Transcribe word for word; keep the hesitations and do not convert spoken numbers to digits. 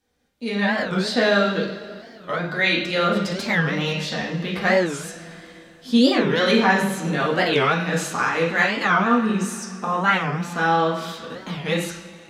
You know, it showed a great deal of determination because he really has nobody on his side right now. He's all by himself. His